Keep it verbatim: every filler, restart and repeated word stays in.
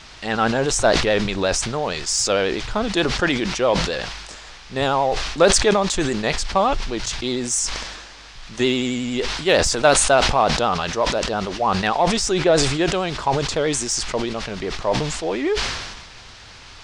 and I noticed that gave me less noise, so it kind of did a pretty good job there. Now let's get on to the next part, which is the, yeah, so that's that part done. I dropped that down to one. Now obviously guys, if you're doing commentaries, this is probably not going to be a problem for you.